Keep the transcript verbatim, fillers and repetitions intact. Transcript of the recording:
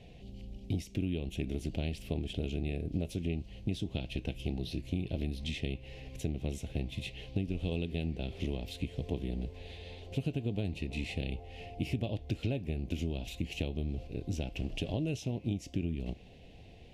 inspirującej, drodzy Państwo. Myślę, że nie, na co dzień nie słuchacie takiej muzyki, a więc dzisiaj chcemy Was zachęcić. No i trochę o legendach żuławskich opowiemy. Trochę tego będzie dzisiaj i chyba od tych legend żuławskich chciałbym zacząć. Czy one są inspirujące?